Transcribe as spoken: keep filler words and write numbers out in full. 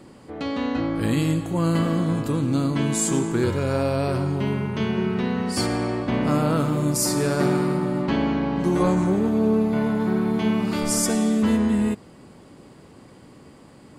Enquanto não superarmos a ânsia do amor sem